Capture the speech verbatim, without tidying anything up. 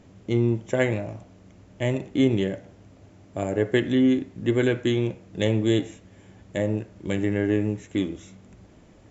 in China and India are rapidly developing language and engineering skills